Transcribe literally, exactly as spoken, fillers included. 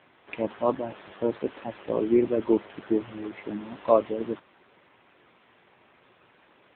کتاب بر اساس تصاویر و گفتگوهای شما قادر به